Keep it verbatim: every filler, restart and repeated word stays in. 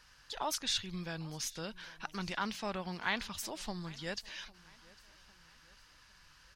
ausgeschrieben werden musste, hat man die Anforderungen einfach so formuliert,